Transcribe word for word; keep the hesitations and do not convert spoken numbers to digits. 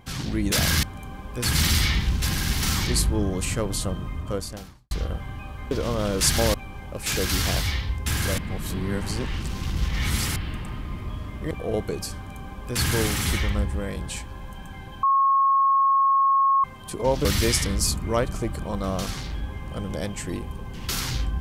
read that. This this will show some percent uh, on a smaller of ship you have. Like most of your visit. You're in orbit. This will keep in mid range. To orbit distance, right click on a on an entry.